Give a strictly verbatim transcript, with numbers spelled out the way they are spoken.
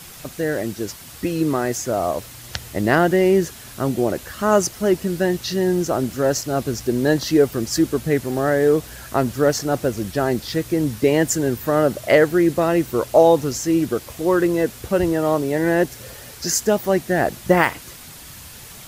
up there and just be myself. And nowadays, I'm going to cosplay conventions, I'm dressing up as Dementia from Super Paper Mario, I'm dressing up as a giant chicken, dancing in front of everybody for all to see, recording it, putting it on the internet, just stuff like that. That